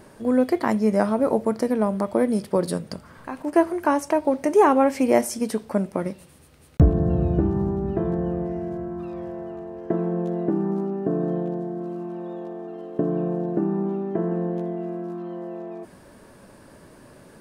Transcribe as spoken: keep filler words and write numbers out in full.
গুলোকে টাঙিয়ে দেওয়া হবে ওপর থেকে লম্বা করে নিচ পর্যন্ত। কাকুকে এখন কাজটা করতে দিয়ে আবার ফিরে আসছি কিছুক্ষণ পরে।